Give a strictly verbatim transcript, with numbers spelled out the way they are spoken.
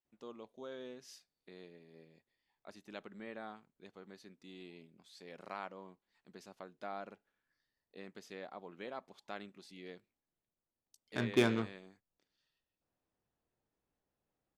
todos los jueves, eh, asistí la primera, después me sentí, no sé, raro, empecé a faltar, eh, empecé a volver a apostar inclusive. Entiendo. Eh,